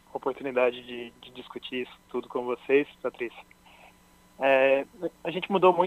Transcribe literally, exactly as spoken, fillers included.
oportunidade de, de discutir isso tudo com vocês, Patrícia. É, a gente mudou muito